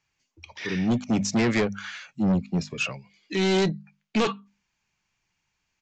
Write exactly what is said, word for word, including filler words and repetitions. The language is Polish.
o którym nikt nic nie wie i nikt nie słyszał. I, no,